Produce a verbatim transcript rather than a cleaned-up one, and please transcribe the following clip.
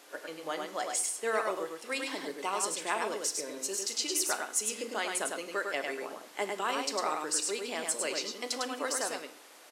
in one place. There are over three hundred thousand travel experiences to choose from, so you can find something for everyone. And Viator offers free cancellation and twenty-four seven